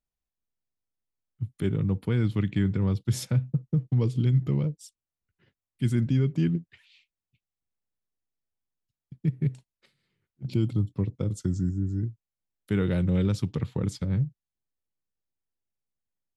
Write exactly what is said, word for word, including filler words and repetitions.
Pero no puedes porque entre más pesado, más lento vas. ¿Qué sentido tiene? El hecho de transportarse, sí, sí, sí. Pero ganó la superfuerza, ¿eh?